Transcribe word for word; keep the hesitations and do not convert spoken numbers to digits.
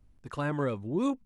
The clamor of whoop